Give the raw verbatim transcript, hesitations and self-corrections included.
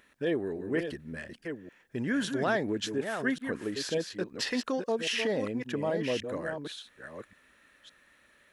They were wicked men, and used language that frequently sent a tinkle of shame to my mudguards.